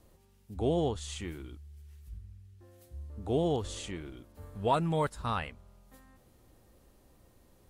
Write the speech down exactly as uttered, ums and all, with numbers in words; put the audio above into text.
豪州豪州 One more time.